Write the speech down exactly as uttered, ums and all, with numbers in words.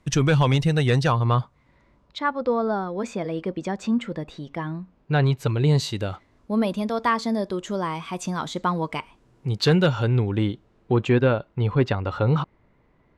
准备好明天的演讲了吗？差不多了，我写了一个比较清楚的提纲。那你怎么练习的？我每天都大声地读出来，还请老师帮我改。你真的很努力，我觉得你会讲得很好。